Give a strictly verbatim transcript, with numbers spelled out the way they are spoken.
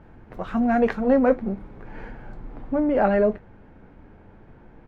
ขอทำงานอีกครั้งได้ไหมผมไม่มีอะไรแล้ว